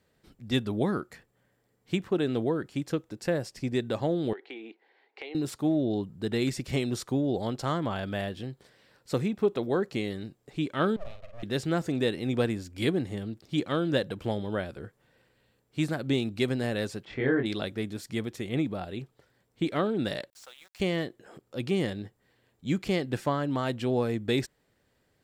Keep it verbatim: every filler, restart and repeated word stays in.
did the work. He put in the work. He took the test. He did the homework. He came to school the days he came to school on time, I imagine. So he put the work in. He earned it. There's nothing that anybody's given him. He earned that diploma, rather. He's not being given that as a charity like they just give it to anybody. He earned that. So you can't, again, you can't define my joy based